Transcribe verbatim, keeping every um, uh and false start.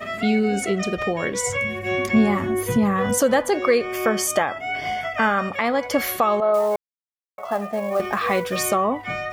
fuse into the pores. Yes, yeah. So that's a great first step. Um, I like to follow cleansing with a hydrosol.